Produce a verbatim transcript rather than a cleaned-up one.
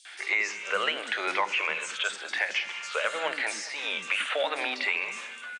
is the link to the document is just attached. So everyone can see before the meeting